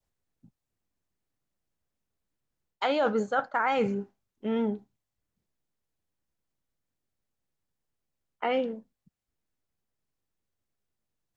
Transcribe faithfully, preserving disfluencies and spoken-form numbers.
ايوه بالظبط عادي. امم. ايوه.